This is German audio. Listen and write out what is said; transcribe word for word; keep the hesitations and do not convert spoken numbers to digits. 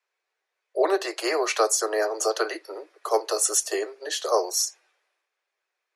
Ohne die geostationären Satelliten kommt das System nicht aus.